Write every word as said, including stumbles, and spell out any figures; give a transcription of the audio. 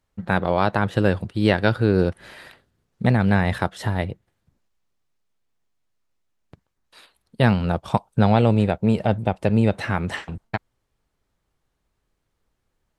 แต่แบบว่าตามเฉลยของพี่อะก็คือแม่น้ำนายครับใช่อย่างแบบของน้องว่าเรามีแบบมีเออแบบจะมีแบบถามถาม